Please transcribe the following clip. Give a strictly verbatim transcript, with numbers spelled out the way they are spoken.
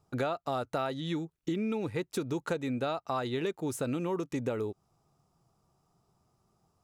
ಆಗ ಆ ತಾಯಿಯು ಇನ್ನೂ ಹೆಚ್ಚು ದುಃಖದಿಂದ ಆ ಎಳೆಕೂಸನ್ನು ನೋಡುತ್ತಿದ್ದಳು.